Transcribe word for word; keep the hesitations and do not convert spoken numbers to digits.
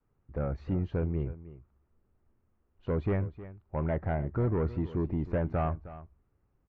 的新生命。首先，我们来看哥罗西书第三章